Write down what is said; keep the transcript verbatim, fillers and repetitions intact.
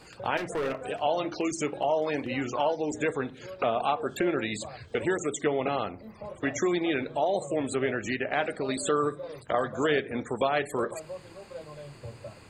I'm for an all-inclusive, all-in, to use all those different uh, opportunities, but here's what's going on. We truly need in all forms of energy to adequately serve our grid and provide for